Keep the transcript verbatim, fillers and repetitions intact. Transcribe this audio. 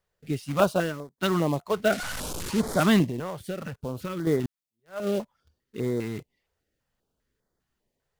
que si vas a adoptar una mascota, justamente, ¿no? Ser responsable del cuidado, eh,